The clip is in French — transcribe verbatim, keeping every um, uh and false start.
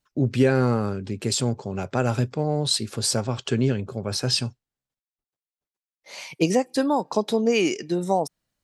ou bien des questions qu'on n'a pas la réponse. Il faut savoir tenir une conversation. Exactement, quand on est devant